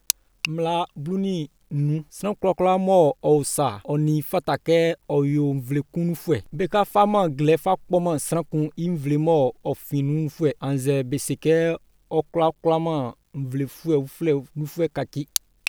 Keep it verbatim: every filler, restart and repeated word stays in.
Mla bluni nu senam kula-kula mo osa oni fatake oyo vle kunu fue beka fama gle fa kpoma srankun invle mo ofinu fue anze beseke okula-kula ma vle fue ufle nu fue kaki